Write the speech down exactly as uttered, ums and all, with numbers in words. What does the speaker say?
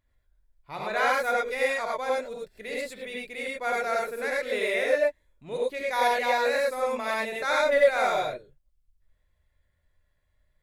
हमरा सभकेँ अपन उत्कृष्ट बिक्री प्रदर्शनक लेल मुख्य कार्यालयसँ मान्यता भेटल।